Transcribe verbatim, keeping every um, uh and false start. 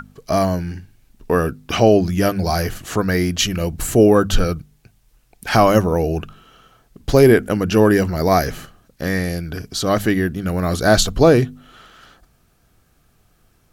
um, or whole young life from age, you know, four to however old, played it a majority of my life. And so I figured, you know, when I was asked to play,